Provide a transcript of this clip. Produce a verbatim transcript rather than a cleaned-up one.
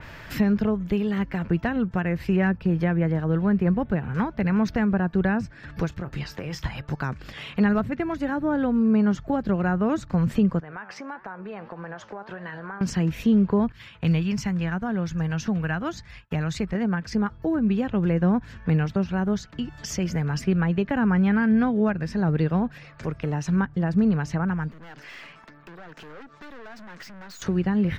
Centro de la capital. Parecía que ya había llegado el buen tiempo, pero no, tenemos temperaturas pues propias de esta época. En Albacete hemos llegado a los menos cuatro grados, con cinco de máxima, también con menos cuatro en Almansa y cinco. En Ellín se han llegado a los menos un grados y a los siete de máxima, o en Villarrobledo, menos dos grados y seis de máxima. Y de cara a mañana no guardes el abrigo porque las, las mínimas se van a mantener igual que hoy, pero las máximas subirán ligeramente.